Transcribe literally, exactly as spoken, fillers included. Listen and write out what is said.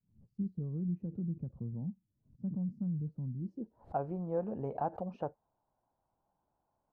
six rue du Château des Quatre Vents, cinquante-cinq deux cent dix à Vigneulles-lès-Hattonchâteau.